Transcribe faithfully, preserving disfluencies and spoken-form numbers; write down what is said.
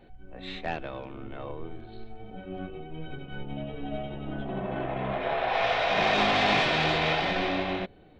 The Shadow knows.